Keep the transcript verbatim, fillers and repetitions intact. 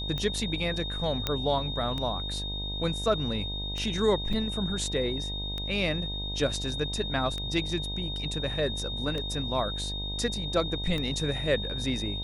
The gypsy began to comb her long brown locks, when suddenly she drew a pin from her stays, and, just as the titmouse digs its beak into the heads of linnets and larks, Titty dug the pin into the head of Zizi.